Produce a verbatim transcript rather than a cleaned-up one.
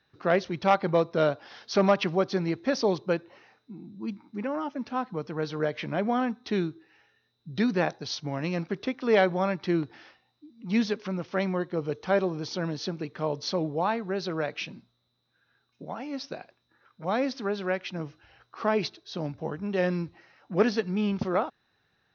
Christ. We talk about the so much of what's in the epistles, but we we don't often talk about the resurrection. I wanted to do that this morning, and particularly I wanted to use it from the framework of a title of the sermon simply called, So Why Resurrection? Why is that? Why is the resurrection of Christ so important, and what does it mean for us?